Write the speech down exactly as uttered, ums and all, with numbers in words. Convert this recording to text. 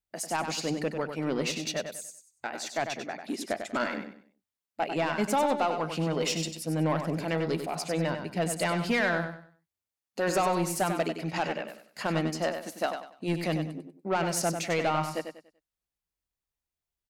establishing good working relationships. I scratch your back, you scratch mine. But yeah, it's all about working relationships in the North and kind of really fostering that, because down here, there's always somebody competitive coming to fulfill. You can run a sub-trade off if